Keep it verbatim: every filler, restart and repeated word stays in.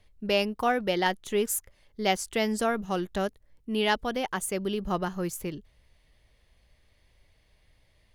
বেংকৰ বেলাট্ৰিস্ক লেষ্ট্ৰেঞ্জৰ ভ'ল্টত নিৰাপদে আছে বুলি ভবা হৈছিল।